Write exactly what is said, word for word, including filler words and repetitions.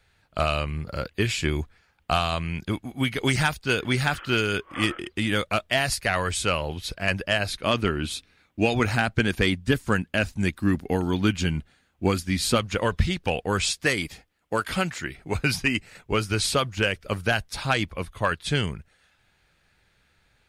um, uh, issue. Um, we we have to we have to you know uh, ask ourselves and ask others what would happen if a different ethnic group or religion was the subject, or people, or state, or country was the was the subject of that type of cartoon.